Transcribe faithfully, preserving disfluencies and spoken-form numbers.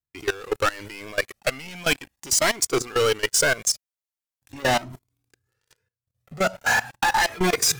hear O'Brien being like, I mean, like, the science doesn't really make sense. Yeah. But, I, I like,